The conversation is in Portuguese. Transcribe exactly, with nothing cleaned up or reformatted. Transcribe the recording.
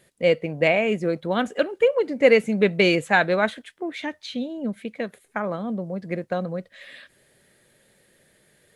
eh, tem dez e oito anos, eu não tenho muito interesse em bebê, sabe, eu acho, tipo, chatinho, fica falando muito, gritando muito.